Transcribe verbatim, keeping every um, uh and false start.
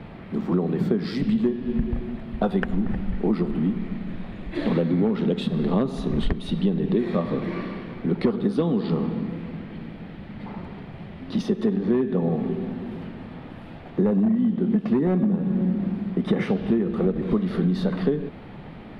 Nous voulons en effet jubiler avec vous aujourd'hui dans la louange et l'action de grâce, et nous sommes si bien aidés par le chœur des anges qui s'est élevé dans la nuit de Bethléem et qui a chanté à travers des polyphonies sacrées